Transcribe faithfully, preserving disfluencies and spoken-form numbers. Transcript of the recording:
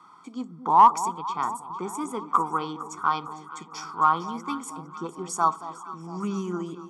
to give boxing a chance. This is a great time to try new things and get yourself really